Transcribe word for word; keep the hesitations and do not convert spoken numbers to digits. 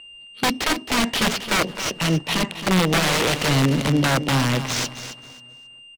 He took back his books and packed them away again in their bags.